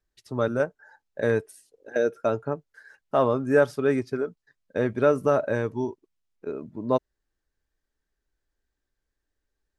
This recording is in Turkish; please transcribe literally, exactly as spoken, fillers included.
ihtimalle. Evet. Evet kankam. Tamam, diğer soruya geçelim. Ee, biraz da e, bu e, bu